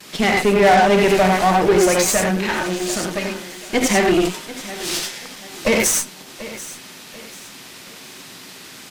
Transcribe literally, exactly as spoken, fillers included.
can't figure out how to get back on. It weighs like seven pounds or something. It's heavy. It's heavy. It's